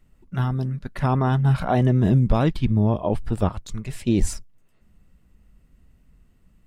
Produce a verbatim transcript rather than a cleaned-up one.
Namen bekam er nach einem in Baltimore aufbewahrten Gefäß.